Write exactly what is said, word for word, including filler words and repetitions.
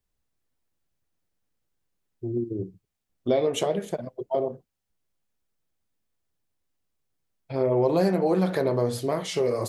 مم. لا انا مش عارفها، انا بعرف. آه، والله انا بقول لك انا ما بسمعش